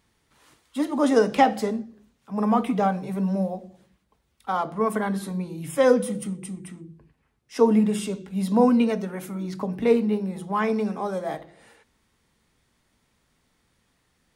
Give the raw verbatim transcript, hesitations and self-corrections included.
Just because you're the captain, I'm going to mark you down even more. Uh, Bruno Fernandes, for me, he failed to, to, to, to show leadership. He's moaning at the referee, he's complaining, he's whining and all of that.